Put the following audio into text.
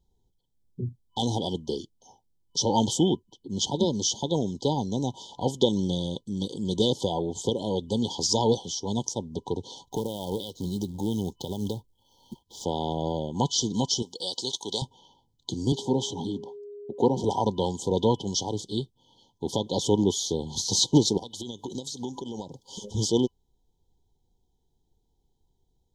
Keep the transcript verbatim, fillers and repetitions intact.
انا هبقى متضايق، مش هبقى مبسوط. مش حاجه مش حاجه ممتعه ان انا افضل م- م- مدافع وفرقه قدامي حظها وحش وانا اكسب بكره كره وقعت من ايد الجون والكلام ده. فماتش ماتش اتلتيكو ده كميه فرص رهيبه، وكره في العارضه وانفرادات ومش عارف ايه، وفجاه سولوس أستاذ سولوس بيحط فينا جو- نفس الجون كل مره. سولوس